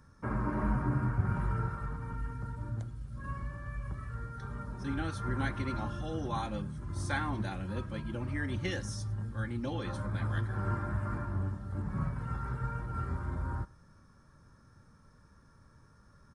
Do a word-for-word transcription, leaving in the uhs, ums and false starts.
So you notice we're not getting a whole lot of sound out of it, but you don't hear any hiss or any noise from that record.